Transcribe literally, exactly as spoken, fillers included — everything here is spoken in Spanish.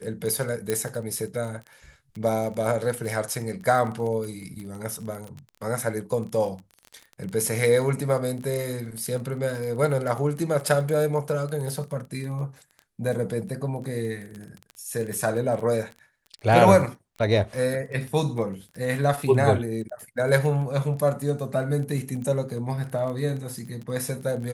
el peso de, la, de esa camiseta va, va a reflejarse en el campo y, y van, a, van, van a salir con todo. El P S G últimamente siempre me... Bueno, en las últimas Champions ha demostrado que en esos partidos de repente como que se le sale la rueda. Pero Claro, bueno, ¿para qué? eh, es fútbol, es la final. Fútbol. Y la final es un, es un partido totalmente distinto a lo que hemos estado viendo, así que puede ser también